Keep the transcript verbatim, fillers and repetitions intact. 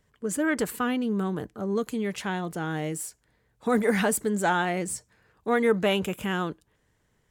Was there a defining moment, a look in your child's eyes, or in your husband's eyes, or in your bank account,